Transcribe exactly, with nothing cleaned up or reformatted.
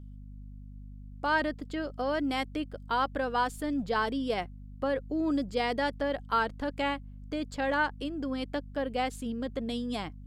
भारत च अनैतिक आप्रवासन जारी ऐ पर हून जैदातर आर्थक ऐ ते छड़ा हिंदुएं तक्कर गै सीमत नेईं ऐ।